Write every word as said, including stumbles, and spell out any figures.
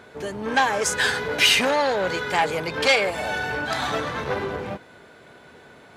The nice, pure Italian girl.